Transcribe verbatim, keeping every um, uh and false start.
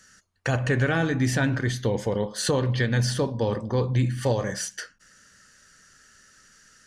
Cattedrale di San Cristoforo sorge nel sobborgo di Forest.